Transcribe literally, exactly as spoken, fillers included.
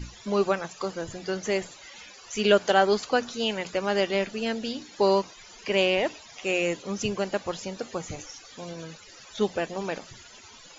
muy buenas cosas. Entonces, si lo traduzco aquí en el tema del Airbnb, puedo creer que un cincuenta por ciento pues es un súper número.